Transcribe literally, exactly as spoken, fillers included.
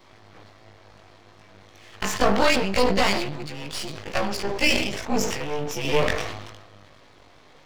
С тобой никогда не будем учить, потому что ты искусственный интеллект.